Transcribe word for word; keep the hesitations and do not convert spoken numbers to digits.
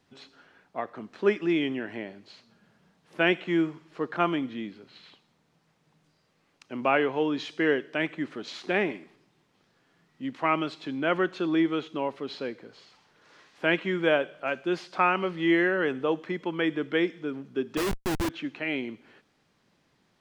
are completely in your hands. Thank you for coming, Jesus. And by your Holy Spirit, thank you for staying. You promised to never to leave us nor forsake us. Thank you that at this time of year, and though people may debate the, the date in which you came,